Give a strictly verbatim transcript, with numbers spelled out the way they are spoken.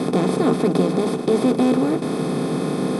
That's not forgiveness, is it, Edward?